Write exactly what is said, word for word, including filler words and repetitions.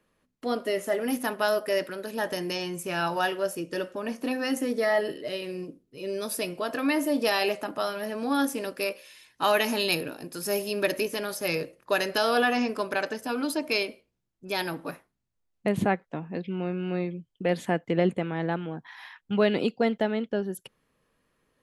Ponte, sale un estampado que de pronto es la tendencia o algo así, te lo pones tres veces ya en, en, no sé, en cuatro meses ya el estampado no es de moda, sino que ahora es el negro. Entonces invertiste, no sé, cuarenta dólares en comprarte esta blusa que ya no, pues. Exacto, es muy, muy versátil el tema de la moda. Bueno, y cuéntame entonces,